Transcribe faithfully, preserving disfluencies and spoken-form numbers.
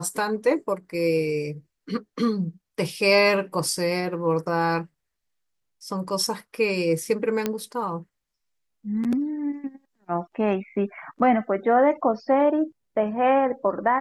bastante porque tejer, coser, bordar, son cosas que siempre me han gustado. Mm, ok, sí. Bueno, pues yo de coser y tejer, bordar,